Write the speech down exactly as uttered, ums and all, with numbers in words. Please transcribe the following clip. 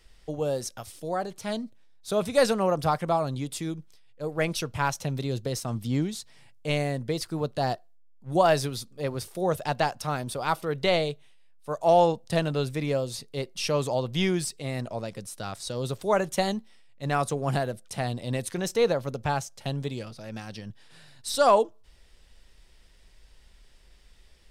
was a four out of ten. So if you guys don't know what I'm talking about on YouTube, it ranks your past ten videos based on views. And basically what that was, it was it was fourth at that time. So after a day, for all ten of those videos, it shows all the views and all that good stuff. So it was a four out of ten, and now it's a one out of ten, and it's going to stay there for the past ten videos, I imagine. So